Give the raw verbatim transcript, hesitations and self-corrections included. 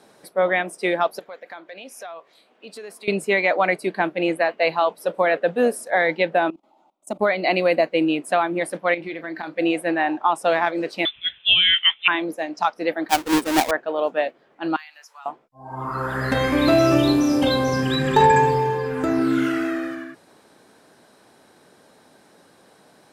programs to help support the company. So each of the students here get one or two companies that they help support at the booths or give them support in any way that they need. So I'm here supporting two different companies and then also having the chance to times and talk to different companies and network a little bit on my end as well.